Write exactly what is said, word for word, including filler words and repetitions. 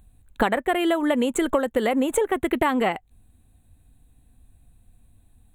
கடற்கரையில உள்ள நீச்சல் குளத்துல நீச்சல் கத்துக்கிட்டாங்க.